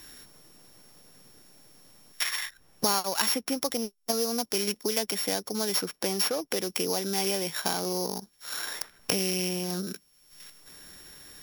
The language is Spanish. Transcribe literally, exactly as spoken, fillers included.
Wow, hace tiempo que no veo una película que sea como de suspenso, pero que igual me haya dejado eh,